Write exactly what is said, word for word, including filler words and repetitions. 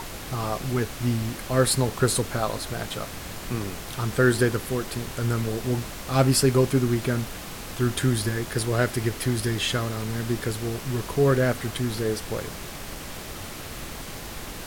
uh, with the Arsenal Crystal Palace matchup mm. on Thursday the fourteenth. And then we'll, we'll obviously go through the weekend through Tuesday, because we'll have to give Tuesday's shout on there because we'll record after Tuesday is played.